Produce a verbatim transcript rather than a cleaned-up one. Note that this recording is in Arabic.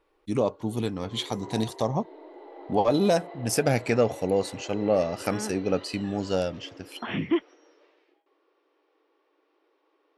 اديله ابروفل ان مفيش حد تاني اختارها، ولا نسيبها كده وخلاص ان شاء الله خمسة مم. يجوا لابسين موزة مش هتفرق؟